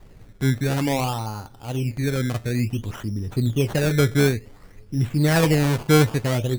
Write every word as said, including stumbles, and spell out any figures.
continuiamo a, a riempire il martello il più possibile. Quindi ci sarebbe che il finale delle nostre è caratterizzato